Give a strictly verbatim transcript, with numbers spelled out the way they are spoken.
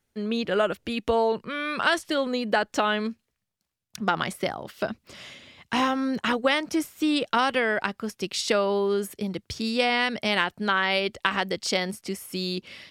and meet a lot of people. Mm, I still need that time by myself. Um, I went to see other acoustic shows in the P M, and at night I had the chance to see